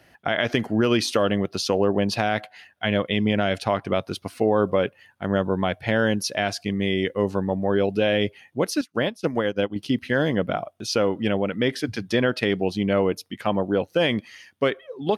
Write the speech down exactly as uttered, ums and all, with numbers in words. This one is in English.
I, I think really starting with the SolarWinds hack. I know Amy and I have talked about this before, but I remember my parents asking me over Memorial Day, what's this ransomware that we keep hearing about? So, you know, when it makes it to dinner tables, you know, it's become a real thing. But look